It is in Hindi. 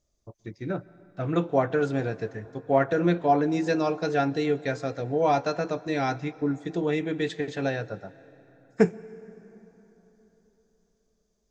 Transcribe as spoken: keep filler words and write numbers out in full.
नौकरी थी ना, तो हम लोग क्वार्टर्स में रहते थे, तो क्वार्टर में कॉलोनीज एंड ऑल का जानते ही हो कैसा था, वो आता था तो अपनी आधी कुल्फी तो वहीं पे बेच के चला जाता था।